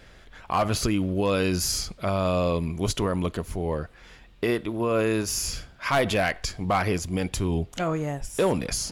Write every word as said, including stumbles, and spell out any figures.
obviously was, um, what's the word I'm looking for? It was hijacked by his mental oh, yes. illness.